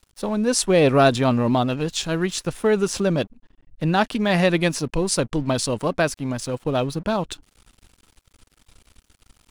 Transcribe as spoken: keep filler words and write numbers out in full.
So in this way, Rodion Romanovich, I reached the furthest limit. In knocking my head against the post, I pulled myself up, asking myself what I was about.